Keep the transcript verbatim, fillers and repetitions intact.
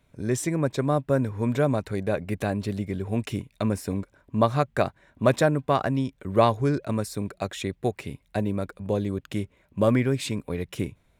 ꯂꯤꯁꯤꯡ ꯑꯃ ꯆꯃꯥꯄꯟ ꯍꯨꯝꯗ꯭ꯔꯥ ꯃꯥꯊꯣꯏꯗ ꯒꯤꯇꯥꯟꯖꯂꯤꯒ ꯂꯨꯍꯣꯡꯈꯤ ꯑꯃꯁꯨꯡ ꯃꯍꯥꯛꯀ ꯃꯆꯥꯅꯨꯄꯥ ꯑꯅꯤ ꯔꯥꯍꯨꯜ ꯑꯃꯁꯨꯡ ꯑꯛꯁꯌ ꯄꯣꯛꯈꯤ, ꯑꯅꯤꯃꯛ ꯕꯣꯂꯤꯋꯨꯗꯀꯤ ꯃꯃꯤꯔꯣꯏꯁꯤꯡ ꯑꯣꯏꯔꯛꯈꯤ꯫